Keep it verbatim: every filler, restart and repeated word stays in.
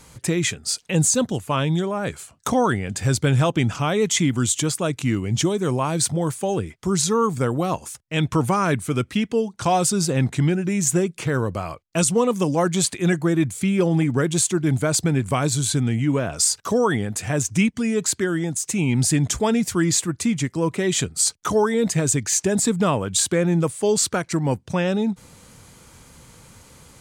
and simplifying your life. Corient has been helping high achievers just like you enjoy their lives more fully, preserve their wealth, and provide for the people, causes, and communities they care about. As one of the largest integrated fee-only registered investment advisors in the U S, Corient has deeply experienced teams in twenty-three strategic locations. Corient has extensive knowledge spanning the full spectrum of planning,